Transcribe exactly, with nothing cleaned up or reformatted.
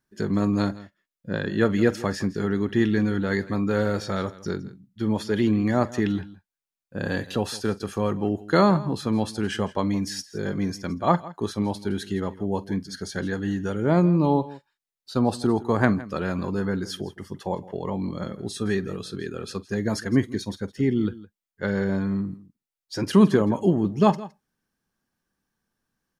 Men eh, jag vet faktiskt inte hur det går till i nuläget. Men det är så här att eh, du måste ringa till eh, klostret och förboka. Och så måste du köpa minst, eh, minst en back. Och så måste du skriva på att du inte ska sälja vidare den. Och så måste du åka och hämta den. Och det är väldigt svårt att få tag på dem. Eh, och så vidare och så vidare. Så att det är ganska mycket som ska till. Eh, sen tror inte jag de har odlat